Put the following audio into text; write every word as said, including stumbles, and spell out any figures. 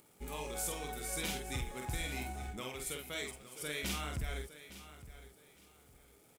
Notice so was the sympathy, but then he noticed her face. Same minds got it.